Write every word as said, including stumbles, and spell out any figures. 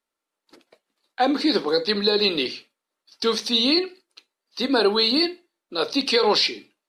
Amek i tebɣiḍ timellalin-ik, d tuftiyin, timerwiyin neɣ d tikiṛucin?